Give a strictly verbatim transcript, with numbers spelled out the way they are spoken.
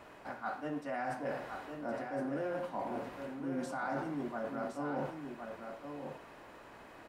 การหัดเล่นแจ๊สเนี่ยอาจจะเป็นเรื่องของมือซ้ายที่มีไวบราโต้